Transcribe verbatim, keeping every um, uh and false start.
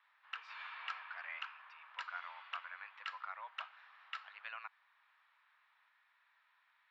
Sì, carenti, poca roba, veramente poca roba a livello